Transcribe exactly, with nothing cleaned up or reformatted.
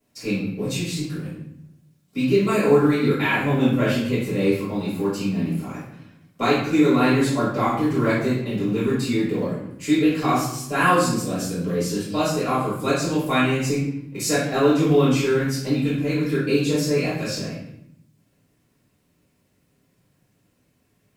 Asking, what's your secret? Begin by ordering your at-home impression kit today for only fourteen ninety-five. Bite Clear liners are doctor-directed and delivered to your door. Treatment costs thousands less than braces, plus they offer flexible financing, accept eligible insurance, and you can pay with your H S A F S A.